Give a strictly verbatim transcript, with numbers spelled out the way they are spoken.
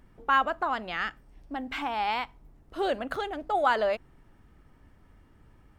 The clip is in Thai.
ปาว่าตอนเนี้ยมันแพ้ผื่นมันขึ้นทั้งตัวเลย